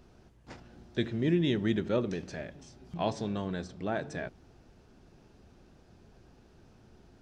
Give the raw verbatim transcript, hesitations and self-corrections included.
The Community and Redevelopment Tax, also known as the Black Tax,